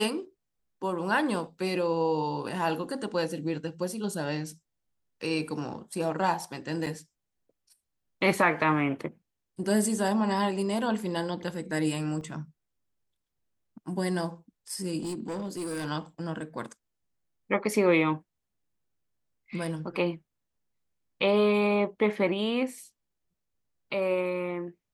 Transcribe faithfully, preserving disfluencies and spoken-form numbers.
por un año, pero es algo que te puede servir después si lo sabes, eh, como si ahorras, ¿me entendés? Exactamente. Entonces, si sabes manejar el dinero, al final no te afectaría en mucho. Bueno, sí, vos digo, yo no, no recuerdo. Creo que sigo yo. Bueno, Ok. Eh, ¿preferís eh,